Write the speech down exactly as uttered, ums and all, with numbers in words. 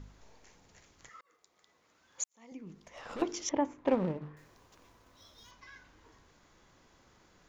салют хочешь расстрою